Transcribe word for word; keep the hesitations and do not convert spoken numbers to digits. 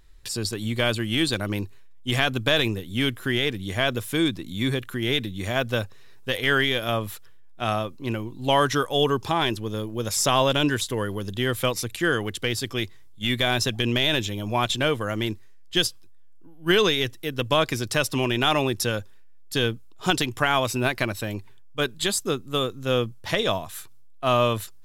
that you guys are using. I mean, you had the bedding that you had created, you had the food that you had created, you had the the area of uh, you know larger older pines with a with a solid understory where the deer felt secure, which basically you guys had been managing and watching over. I mean, just really, it, it the buck is a testimony not only to to hunting prowess and that kind of thing, but just the the the payoff of